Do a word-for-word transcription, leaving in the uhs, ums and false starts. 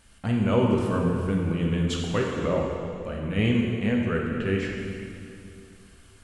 I know the firm of Findlay and Ince quite well, by name and reputation.